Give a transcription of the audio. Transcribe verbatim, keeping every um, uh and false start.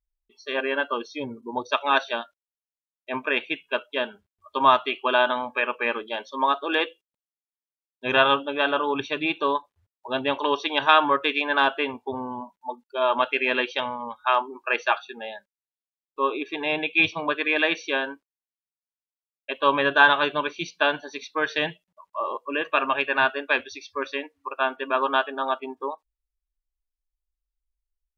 sa area na to is yun, bumagsak nga siya. Siyempre, hit cut yan. Automatic, wala nang pero-pero dyan. So, umangat ulit. Naglalaro, naglalaro ulit siya dito. Maganda yung closing niya, hammer. Titingnan natin kung mag-materialize uh, yung hammer price action na yan. So, if in any case mag-materialize yan, ito, may dadaanan kayo ng resistance sa six percent. Uh, ulit, para makita natin, five to six percent. Importante bago natin angatin to.